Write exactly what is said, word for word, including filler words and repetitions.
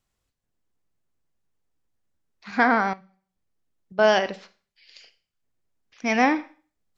हाँ, बर्फ, है ना।